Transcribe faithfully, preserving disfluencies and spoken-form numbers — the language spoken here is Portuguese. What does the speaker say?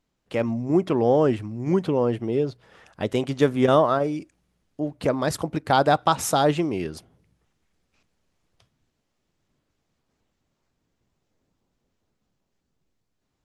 que é muito longe, muito longe mesmo. Aí tem que ir de avião, aí o que é mais complicado é a passagem mesmo.